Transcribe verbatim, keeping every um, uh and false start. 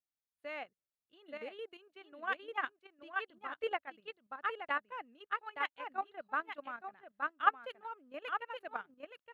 Sir, ᱤᱧ ᱞᱟᱹᱭᱫᱟᱹᱧ ᱡᱮ ᱱᱚᱣᱟ ᱤᱧᱟᱜ ᱴᱤᱠᱤᱴ ᱵᱟᱹᱛᱤᱞ ᱟᱠᱟᱫᱤᱧ ᱟᱨ ᱴᱟᱠᱟ ᱱᱤᱛ ᱦᱚᱸ ᱤᱧᱟᱜ ᱮᱠᱟᱣᱩᱱᱴ ᱨᱮ ᱵᱟᱝ ᱡᱚᱢᱟ ᱟᱠᱟᱱᱟ। ᱟᱢ ᱪᱮᱫ ᱱᱚᱣᱟᱢ ᱧᱮᱞᱮᱫ ᱠᱟᱱᱟ ᱥᱮ ᱵᱟᱝ?